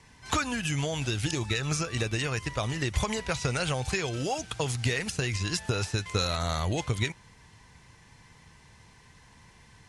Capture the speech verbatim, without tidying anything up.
Connu du monde des video games, il a d'ailleurs été parmi les premiers personnages à entrer au Walk of Game, ça existe, c'est un Walk of Game